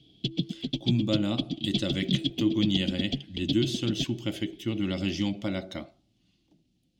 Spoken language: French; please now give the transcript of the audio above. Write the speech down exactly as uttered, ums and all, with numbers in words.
Koumbala est avec Togoniéré les deux seules sous-préfectures de la région Palaka.